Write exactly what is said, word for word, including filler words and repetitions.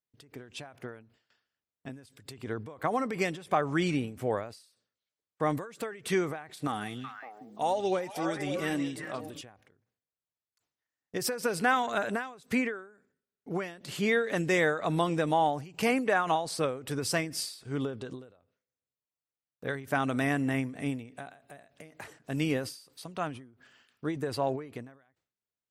particular chapter and, and this particular book. I want to begin just by reading for us from verse thirty-two of Acts nine all the way through the end of the chapter. It says, as now, uh, now as Peter went here and there among them all, he came down also to the saints who lived at Lydda. There he found a man named Aeneas. Sometimes you read this all week and never